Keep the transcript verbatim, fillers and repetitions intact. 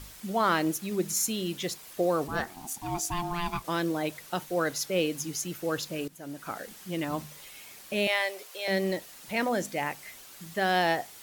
wands, you would see just four wands. In the same way that on like a four of spades, you see four spades on the card, you know? And in Pamela's deck, the